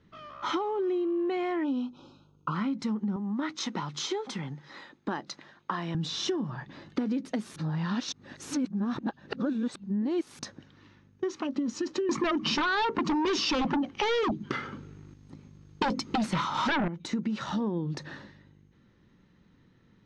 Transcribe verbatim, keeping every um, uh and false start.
Holy Mary! I don't know much about children, but I am sure that it's a slash sigma nest. This, my dear sister, is no child, but a misshapen ape. It is a horror to behold.